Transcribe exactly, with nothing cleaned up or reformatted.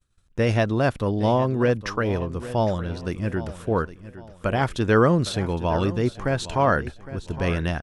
They had left a long red trail of the fallen as they entered the fort, but after their own single volley they pressed hard with the bayonet.